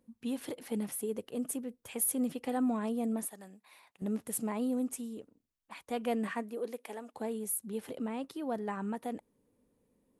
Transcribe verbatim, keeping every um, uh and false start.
بيفرق في نفسيتك؟ انتي بتحسي ان في كلام معين مثلا لما بتسمعيه وانتي محتاجة ان حد يقولك كلام كويس بيفرق معاكي، ولا عامة